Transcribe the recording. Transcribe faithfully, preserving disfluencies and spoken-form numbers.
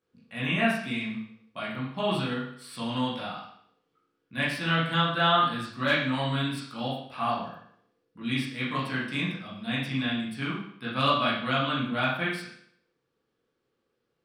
N E S game by composer Sonoda. Next in our countdown is Greg Norman's Golf Power. Released April thirteenth of nineteen ninety-two, developed by Gremlin Graphics